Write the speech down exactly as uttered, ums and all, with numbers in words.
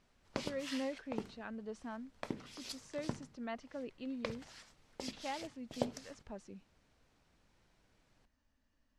There is no creature under the sun which is so systematically ill-used and carelessly treated as pussy.